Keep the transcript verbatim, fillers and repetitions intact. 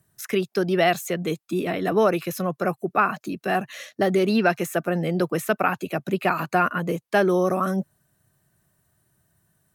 scritto diversi addetti ai lavori che sono preoccupati per la deriva che sta prendendo questa pratica applicata, a detta loro, anche